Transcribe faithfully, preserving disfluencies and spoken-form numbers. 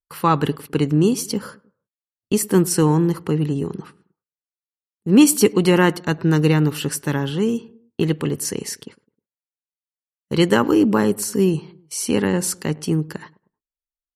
фабрик в предместьях и станционных павильонов. Вместе удирать от нагрянувших сторожей или полицейских. Рядовые бойцы, серая скотинка.